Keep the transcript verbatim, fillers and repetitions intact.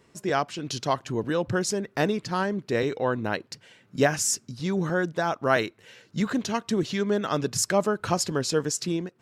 the option to talk to a real person anytime, day or night. Yes, you heard that right. You can talk to a human on the Discover customer service team